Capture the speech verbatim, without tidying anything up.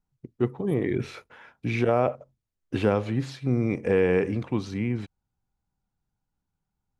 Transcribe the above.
Eu conheço. Já, já vi sim, é, inclusive.